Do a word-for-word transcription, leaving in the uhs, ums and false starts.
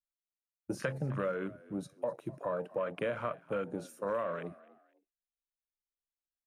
The second row was occupied by Gerhard Berger's Ferrari.